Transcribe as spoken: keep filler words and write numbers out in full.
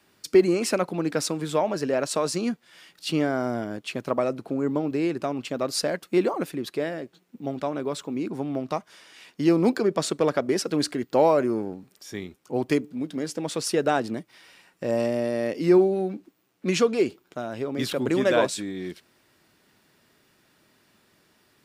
experiência na comunicação visual, mas ele era sozinho, tinha, tinha trabalhado com o irmão dele e tal, não tinha dado certo. E ele, olha, Felipe, você quer montar um negócio comigo? Vamos montar. E eu nunca me passou pela cabeça ter um escritório, Sim. ou ter, muito menos ter uma sociedade, né? É, e eu me joguei para realmente Isso abrir um negócio. De...